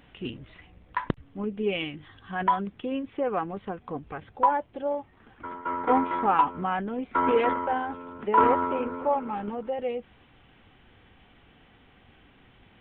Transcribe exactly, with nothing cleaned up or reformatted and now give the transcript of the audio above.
quince. Muy bien, Janón quince, vamos al compás cuatro, con Fa, mano izquierda, dedo cinco, mano derecha,